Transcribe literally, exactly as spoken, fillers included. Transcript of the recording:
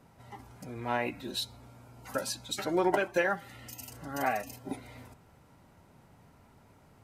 We might just press it just a little bit there. All right.